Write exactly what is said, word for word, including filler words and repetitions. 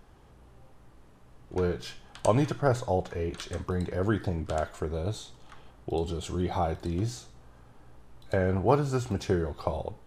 which I'll need to press Alt H and bring everything back for this. We'll just re-hide these. And what is this material called?